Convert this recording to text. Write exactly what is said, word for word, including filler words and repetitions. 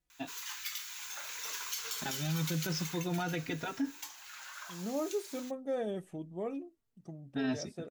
¿También me cuentas un poco más de qué trata? No, eso es un manga de fútbol, como Ah, podría sí. ser.